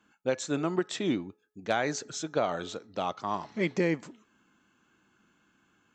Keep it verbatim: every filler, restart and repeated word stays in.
That's the number two, guys cigars dot com. Hey, Dave.